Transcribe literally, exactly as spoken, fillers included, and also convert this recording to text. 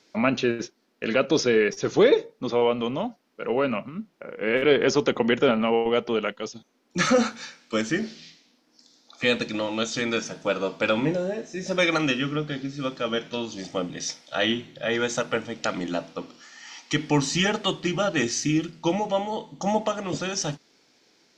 No manches, el gato se, se fue, nos abandonó. Pero bueno, eso te convierte en el nuevo gato de la casa. Pues sí. Fíjate que no, no estoy en desacuerdo. Pero mira, eh, sí se ve grande. Yo creo que aquí sí va a caber todos mis muebles. Ahí, ahí va a estar perfecta mi laptop. Que por cierto, te iba a decir, ¿cómo vamos, cómo pagan ustedes aquí